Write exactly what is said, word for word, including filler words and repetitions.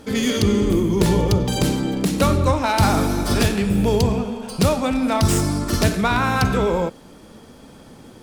You don't go out anymore. No one knocks at my door.